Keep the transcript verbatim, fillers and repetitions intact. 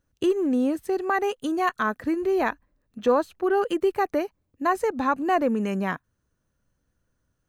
ᱤᱧ ᱱᱤᱭᱟᱹ ᱥᱮᱨᱢᱟ ᱨᱮ ᱤᱧᱟᱹᱜ ᱟᱹᱠᱷᱨᱤᱧ ᱨᱮᱭᱟᱜ ᱡᱚᱥ ᱯᱩᱨᱟᱹᱣ ᱤᱫᱤ ᱠᱟᱛᱮ ᱱᱟᱥᱮ ᱵᱷᱟᱵᱽᱱᱟ ᱨᱮ ᱢᱤᱱᱟᱹᱧᱟ ᱾